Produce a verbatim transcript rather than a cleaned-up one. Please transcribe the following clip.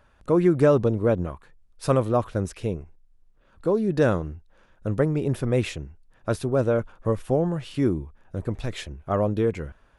Go you Gelban Grednock, son of Lochlan's king. Go you down, and bring me information as to whether her former hue and complexion are on Deirdre,